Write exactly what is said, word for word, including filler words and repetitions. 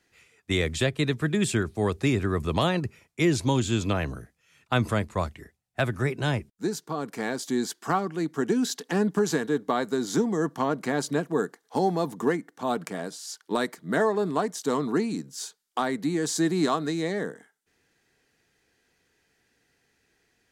The executive producer for Theater of the Mind is Moses Neimer. I'm Frank Proctor. Have a great night. This podcast is proudly produced and presented by the Zoomer Podcast Network, home of great podcasts like Marilyn Lightstone Reads, Idea City on the Air,